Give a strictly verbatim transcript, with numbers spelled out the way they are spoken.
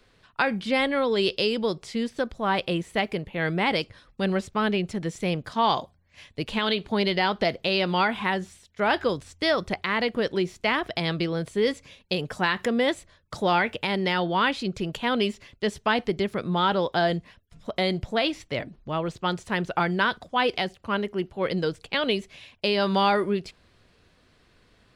are generally able to supply a second paramedic when responding to the same call. The county pointed out that A M R has struggled still to adequately staff ambulances in Clackamas, Clark, and now Washington counties, despite the different model in, in place there. While response times are not quite as chronically poor in those counties, A M R routine